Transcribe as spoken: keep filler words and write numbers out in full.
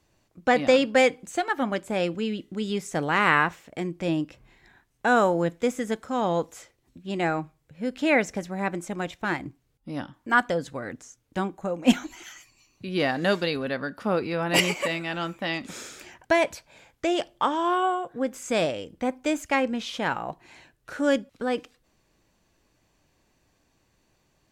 But yeah. they, but some of them would say, we, we used to laugh and think, oh, if this is a cult, you know, who cares? Because we're having so much fun. Yeah. Not those words. Don't quote me on that. Yeah. Nobody would ever quote you on anything, I don't think. But they all would say that this guy, Michel, could like